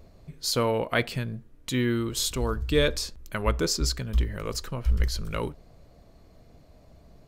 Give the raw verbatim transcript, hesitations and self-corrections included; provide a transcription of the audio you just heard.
So I can do store get, and what this is going to do here, let's come up and make some note.